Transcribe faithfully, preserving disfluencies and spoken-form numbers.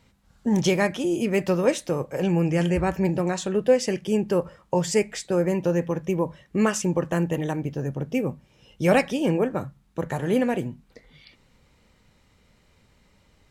Llega aquí y ve todo esto. El Mundial de Bádminton Absoluto es el quinto o sexto evento deportivo más importante en el ámbito deportivo. Y ahora aquí, en Huelva, por Carolina Marín.